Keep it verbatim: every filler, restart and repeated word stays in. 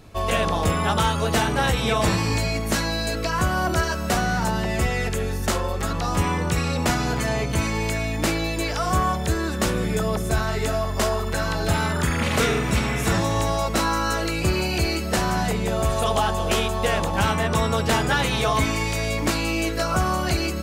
でも卵じゃないよ。いつかまた会えるその時まで君に送るよさようなら。そばにいたいよ。そばといっても食べ物じゃないよ。